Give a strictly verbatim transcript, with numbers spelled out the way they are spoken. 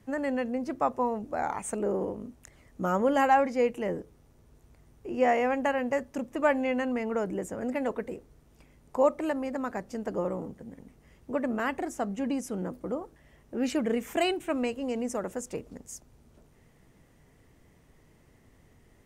నిన్నటి నుంచి పాపం అసలు మామూలు హడావిడి చేయట్లేదు. ఇక ఏమంటారంటే తృప్తి పడినండి అని మేము కూడా వదిలేసాం. ఎందుకంటే ఒకటి కోర్టుల మీద మాకు అత్యంత గౌరవం ఉంటుందండి. ఇంకోటి మ్యాటర్ సబ్జుడీస్ ఉన్నప్పుడు we should refrain from making any sort of a statements.